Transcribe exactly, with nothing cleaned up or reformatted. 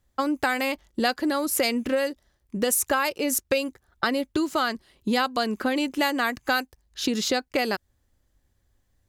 जावन ताणें Lucknow central, the sky is pink आनी टूफान ह्या बंदखणींतल्या नाटकांत शीर्षक केलां.